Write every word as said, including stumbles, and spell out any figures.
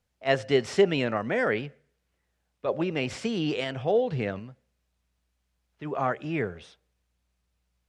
as did Simeon or Mary, but we may see and hold him through our ears.